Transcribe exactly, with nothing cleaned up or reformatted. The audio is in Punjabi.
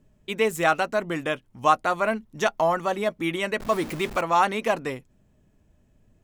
ਇਹਦੇ ਜ਼ਿਆਦਾਤਰ ਬਿਲਡਰ ਵਾਤਾਵਰਣ ਜਾਂ ਆਉਣ ਵਾਲੀਆਂ ਪੀੜ੍ਹੀਆਂ ਦੇ ਭਵਿੱਖ ਦੀ ਪਰਵਾਹ ਨਹੀਂ ਕਰਦੇ।